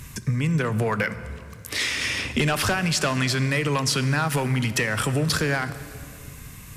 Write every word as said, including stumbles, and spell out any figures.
minder worden. In Afghanistan is een Nederlandse NAVO-militair gewond geraakt